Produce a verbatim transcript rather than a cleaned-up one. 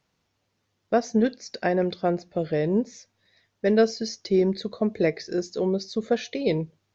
Was nützt einem Transparenz, wenn das System zu komplex ist, um es zu verstehen?